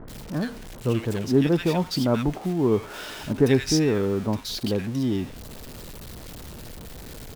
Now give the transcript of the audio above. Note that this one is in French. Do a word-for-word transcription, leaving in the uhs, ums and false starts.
Hein Genre Lucas. Il y a une référence qui m'a beaucoup euh, intéressé euh, dans ce qu'il a dit. Et